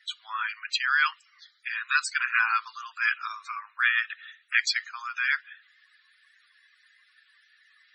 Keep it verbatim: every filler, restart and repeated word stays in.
wine material, and that's going to have a little bit of a red exit color there.